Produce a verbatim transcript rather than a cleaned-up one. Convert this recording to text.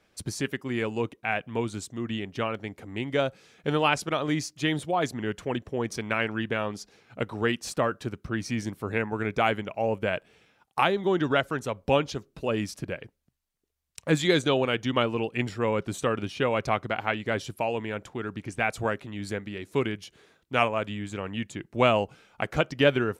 specifically a look at Moses Moody and Jonathan Kuminga. And then last but not least, James Wiseman, who had twenty points and nine rebounds, a great start to the preseason for him. We're going to dive into all of that. I am going to reference a bunch of plays today. As you guys know, when I do my little intro at the start of the show, I talk about how you guys should follow me on Twitter because that's where I can use N B A footage. Not allowed to use it on YouTube. Well, I cut together